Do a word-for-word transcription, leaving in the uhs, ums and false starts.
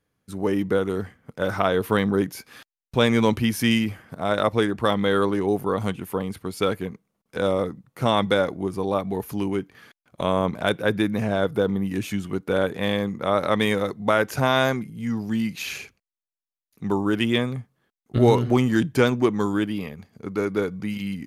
is way better at higher frame rates. Playing it on P C, I, I played it primarily over one hundred frames per second. Uh, combat was a lot more fluid. Um, I, I didn't have that many issues with that. And uh, I mean, uh, by the time you reach Meridian, well, mm-hmm. when you're done with Meridian, the, the, the